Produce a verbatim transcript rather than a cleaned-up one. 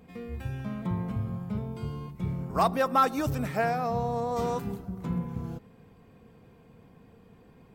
Rob me of my youth and health.